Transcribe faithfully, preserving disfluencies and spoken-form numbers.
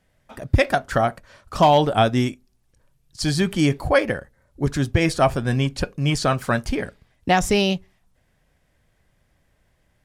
a pickup truck called uh, the Suzuki Equator, which was based off of the Nissan Frontier. Now, see,